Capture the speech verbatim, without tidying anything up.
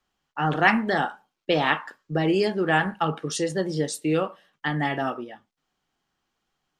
El rang de pH varia durant el procés de digestió anaeròbia.